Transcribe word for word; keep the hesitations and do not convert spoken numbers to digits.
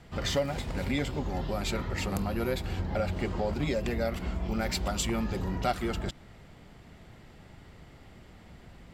Personas de riesgo, como puedan ser personas mayores, a las que podría llegar una expansión de contagios que